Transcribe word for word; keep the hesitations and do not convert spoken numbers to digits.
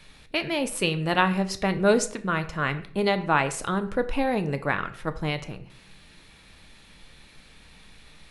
It may seem that I have spent most of my time in advice on preparing the ground for planting.